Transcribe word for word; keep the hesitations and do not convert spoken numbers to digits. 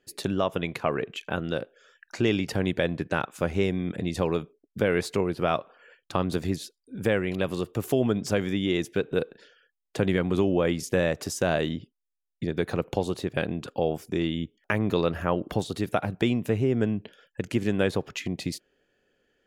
to love and encourage, and that clearly Tony Benn did that for him, and he told of various stories about times of his varying levels of performance over the years, but that Tony Benn was always there to say, you know, the kind of positive end of the angle and how positive that had been for him and had given him those opportunities.